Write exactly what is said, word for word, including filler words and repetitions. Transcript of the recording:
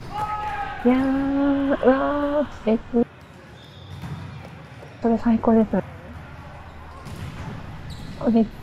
いやー、うわー、えっと、これ最高ですね。これ